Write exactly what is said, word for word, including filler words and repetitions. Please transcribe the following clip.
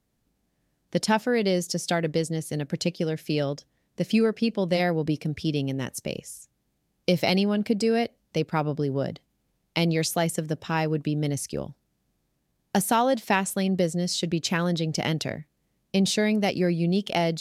The tougher it is to start a business in a particular field, the fewer people there will be competing in that space. If anyone could do it, they probably would, and your slice of the pie would be minuscule. A solid fast lane business should be challenging to enter, ensuring that your unique edge